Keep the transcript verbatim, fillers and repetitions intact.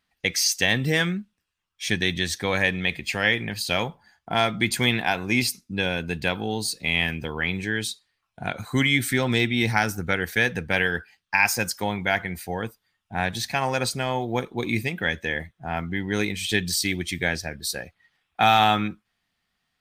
extend him? Should they just go ahead and make a trade? And if so, uh, between at least the, the Devils and the Rangers, uh, who do you feel maybe has the better fit, the better assets going back and forth? Uh, just kind of let us know what, what you think right there. Um, be really interested to see what you guys have to say. Um,